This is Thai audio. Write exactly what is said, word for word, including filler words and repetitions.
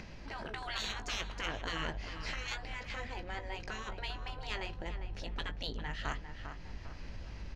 ดูดูแล้วจากจากค่าเลือดค่าไขมันอะไรก็ไม่ไม่มีอะไรผิดปกตินะคะ